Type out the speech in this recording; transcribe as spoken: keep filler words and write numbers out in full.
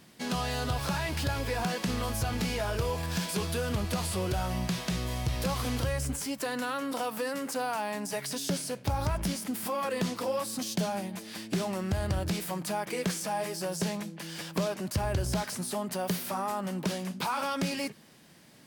Neuer noch Einklang, wir halten uns am Dialog, so dünn und doch so lang. Doch in Dresden zieht ein anderer Winter ein, sächsische Separatisten vor dem großen Stein. Junge Männer, die vom Tag X heiser singen, wollten Teile Sachsens unter Fahnen bringen. Paramilitär